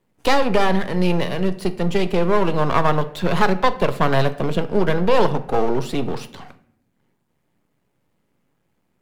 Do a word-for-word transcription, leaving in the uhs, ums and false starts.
käydään, niin nyt sitten J K. Rowling on avannut Harry Potter-faneille tämmöisen uuden velhokoulusivuston.